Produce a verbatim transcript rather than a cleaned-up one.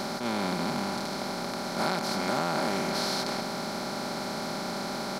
That's nice.